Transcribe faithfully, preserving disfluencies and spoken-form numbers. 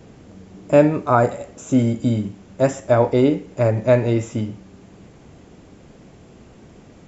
M I C E S L A and N A C